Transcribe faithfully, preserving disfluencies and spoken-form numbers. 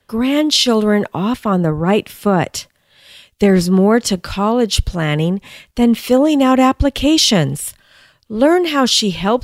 grandchildren off on the right foot. There's more to college planning than filling out applications. Learn how she helped